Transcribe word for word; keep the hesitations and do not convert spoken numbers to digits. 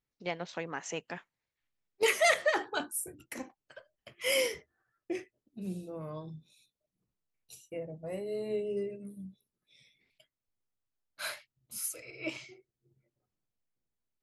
Ya no soy más seca. Más seca. No. Quiero ver. No sé.